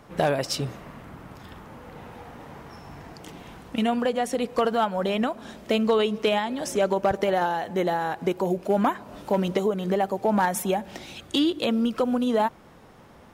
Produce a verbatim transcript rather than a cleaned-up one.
Tagachi. Mi nombre es Yaceris Córdoba Moreno, tengo veinte años y hago parte de, la, de, la, de Cojucoma, Comité Juvenil de la Cocomasia, y en mi comunidad